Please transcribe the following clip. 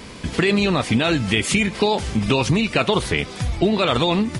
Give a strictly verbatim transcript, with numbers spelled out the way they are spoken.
Premio Nacional de Circo dos mil catorce, un galardón